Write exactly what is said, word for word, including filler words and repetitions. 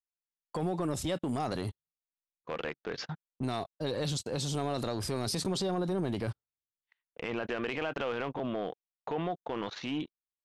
¿Cómo conocí a tu madre? Correcto, esa. No, eso, eso es una mala traducción. ¿Así es como se llama en Latinoamérica? En Latinoamérica la tradujeron como ¿cómo conocí